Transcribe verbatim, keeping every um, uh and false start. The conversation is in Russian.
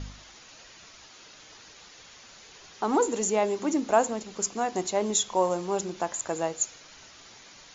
а мы с друзьями будем праздновать выпускной от начальной школы можно так сказать